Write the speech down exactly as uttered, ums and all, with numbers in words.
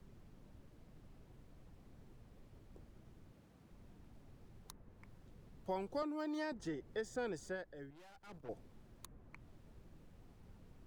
Pɔnkɔ no ani agye esiane sɛ awia abɔ.